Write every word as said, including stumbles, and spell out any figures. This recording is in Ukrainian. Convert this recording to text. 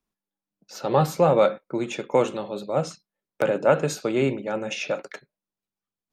Сама слава кличе кожного з вас передати своє ім'я нащадки.